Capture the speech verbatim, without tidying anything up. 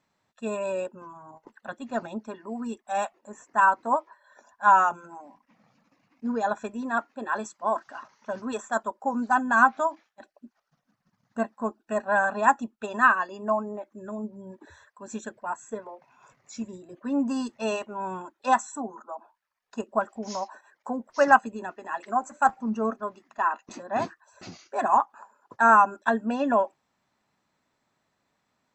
che mh, praticamente lui è stato, um, lui ha la fedina penale sporca, cioè lui è stato condannato per, per, per reati penali, non, non come si dice qua, civili, quindi è, mh, è assurdo che qualcuno con quella fedina penale, che non si è fatto un giorno di carcere, però um, almeno